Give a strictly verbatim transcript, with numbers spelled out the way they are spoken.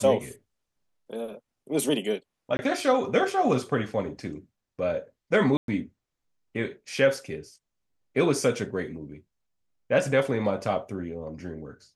myself. It. Yeah, it was really good. Like their show, their show was pretty funny too. But their movie, it, Chef's Kiss, it was such a great movie. That's definitely my top three um DreamWorks.